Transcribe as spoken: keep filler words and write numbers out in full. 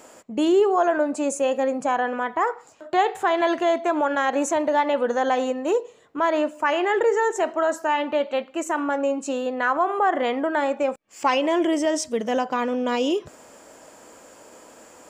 డిఈఓల నుంచి సేకరించారనమాట. టెట్ ఫైనల్కి అయితే మొన్న రీసెంట్గానే విడుదలయ్యింది. మరి ఫైనల్ రిజల్ట్స్ ఎప్పుడు వస్తాయంటే టెట్కి సంబంధించి నవంబర్ రెండున అయితే ఫైనల్ రిజల్ట్స్ విడుదల కానున్నాయి.